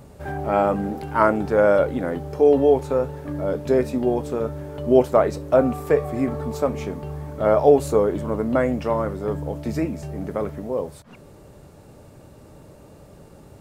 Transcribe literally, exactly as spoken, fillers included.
Um, and uh, you know, poor water, uh, dirty water, water that is unfit for human consumption, uh, also is one of the main drivers of, of disease in developing worlds.